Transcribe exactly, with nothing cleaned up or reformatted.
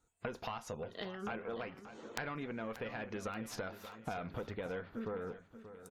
It's possible. I, like, I don't even know if they had design stuff um, put together for